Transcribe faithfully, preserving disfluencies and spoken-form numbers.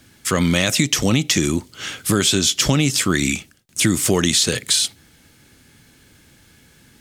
from Matthew twenty-two, verses twenty-three through forty-six.